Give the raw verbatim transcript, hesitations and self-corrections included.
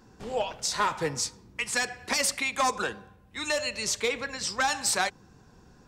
What's happened? It's that pesky goblin. You let it escape and it's ransacked.